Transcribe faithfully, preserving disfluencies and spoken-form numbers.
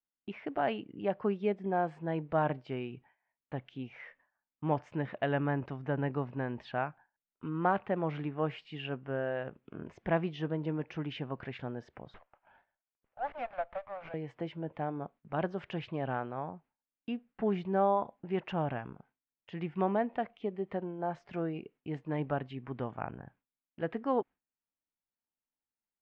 i chyba jako jedna z najbardziej takich mocnych elementów danego wnętrza ma te możliwości, żeby sprawić, że będziemy czuli się w określony sposób. Głównie dlatego, że jesteśmy tam bardzo wcześnie rano i późno wieczorem, czyli w momentach, kiedy ten nastrój jest najbardziej budowany. Dlatego